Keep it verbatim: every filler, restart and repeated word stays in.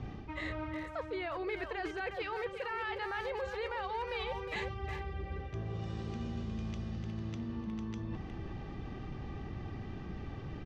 صفية قومي بترجاكي، قومي بسرعة، أنا ماني مجرمة، قومي.